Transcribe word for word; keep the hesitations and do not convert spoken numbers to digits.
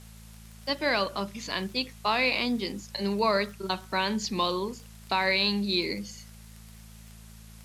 Several of his antique fire engines and Worth-LaFrance models vary in years.